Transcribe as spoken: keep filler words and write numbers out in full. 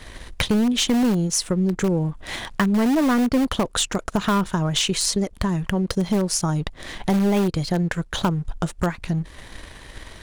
clean chemise from the drawer, and when the landing clock struck the half hour she slipped out onto the hillside and laid it under a clump of bracken.